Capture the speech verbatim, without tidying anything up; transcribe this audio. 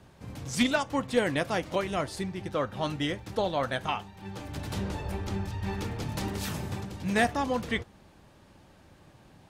জিলা পৰ্যায়ৰ নেতাই কয়লাৰ সিন্ডিকেটৰ ধন দিয়ে তলৰ নেতা নেতা মন্ত্ৰী